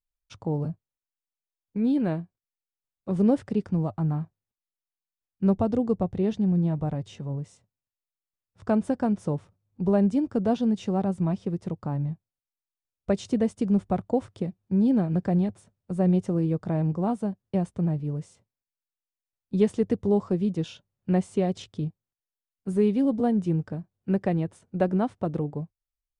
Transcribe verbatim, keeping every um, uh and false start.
школы. «Нина!» — вновь крикнула она. Но подруга по-прежнему не оборачивалась. В конце концов, блондинка даже начала размахивать руками. Почти достигнув парковки, Нина, наконец, заметила ее краем глаза и остановилась. «Если ты плохо видишь, носи очки», — заявила блондинка, наконец, догнав подругу.